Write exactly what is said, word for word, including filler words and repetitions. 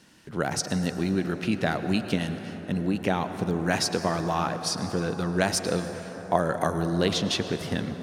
rest, and that we would repeat that week in and week out for the rest of our lives and for the, the rest of our, our relationship with him.